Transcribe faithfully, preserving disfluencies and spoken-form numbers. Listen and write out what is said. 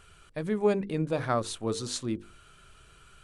Everyone in the house was asleep.